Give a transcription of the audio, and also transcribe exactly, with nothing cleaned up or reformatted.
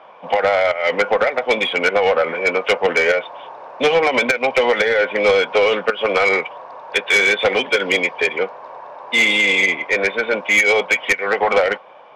para mejorar las condiciones laborales de nuestros colegas, no solamente de nuestros colegas, sino de todo el personal este, de salud del Ministerio. Y en ese sentido te quiero recordar